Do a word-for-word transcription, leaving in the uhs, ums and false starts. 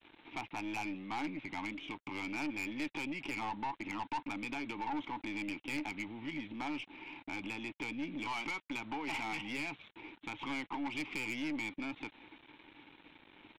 face à l'Allemagne, c'est quand même surprenant. La Lettonie qui remporte, qui remporte la médaille de bronze contre les Américains. Avez-vous vu les images euh, de la Lettonie? Le ouais. peuple là-bas est en liesse. Ça sera un congé férié maintenant.